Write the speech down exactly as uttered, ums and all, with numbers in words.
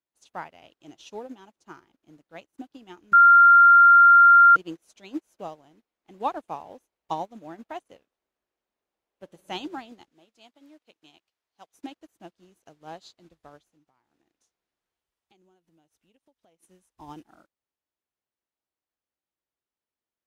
Friday in a short amount of time in the Great Smoky Mountains, leaving streams swollen and waterfalls all the more impressive. But the same rain that may dampen your picnic helps make the Smokies a lush and diverse environment, and one of the most beautiful places on Earth.